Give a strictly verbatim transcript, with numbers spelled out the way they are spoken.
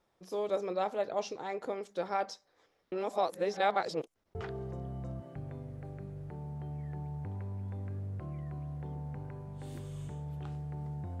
so, dass man da vielleicht auch schon Einkünfte hat. Nur vorsichtig, ja, weil ich